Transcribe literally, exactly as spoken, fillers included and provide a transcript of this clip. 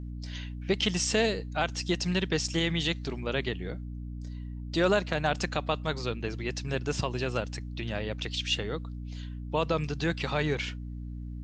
Ve kilise artık yetimleri besleyemeyecek durumlara geliyor. Diyorlar ki hani artık kapatmak zorundayız. Bu yetimleri de salacağız artık. Dünyaya yapacak hiçbir şey yok. Bu adam da diyor ki hayır.